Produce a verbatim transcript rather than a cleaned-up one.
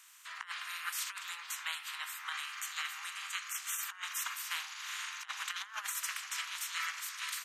and we were struggling to make enough money to live, and we needed to find something that would allow us to continue to live in this beautiful